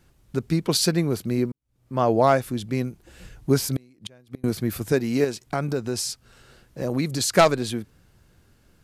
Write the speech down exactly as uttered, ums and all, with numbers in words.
The people sitting with me, my wife, who's been with me, Jane's been with me for thirty years, under this, and we've discovered as we've